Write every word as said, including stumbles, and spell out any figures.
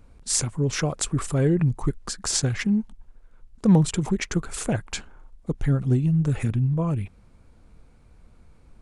Several shots were fired in quick succession, the most of which took effect, apparently in the head and body.